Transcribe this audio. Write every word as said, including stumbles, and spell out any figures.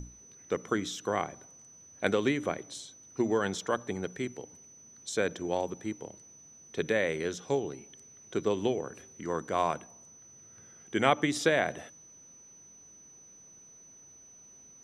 The priest scribe and the Levites who were instructing the people said to all the people, "Today is holy to the Lord your God. Do not be sad